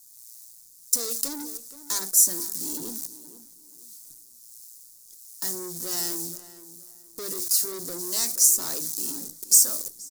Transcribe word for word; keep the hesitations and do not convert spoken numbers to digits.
taken accent lead and then put it through the next side beam. So